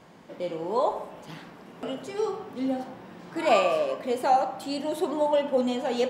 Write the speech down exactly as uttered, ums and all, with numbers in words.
그대로 자, 쭉 늘려. 그래. 그래서 뒤로 손목을 보내서 얘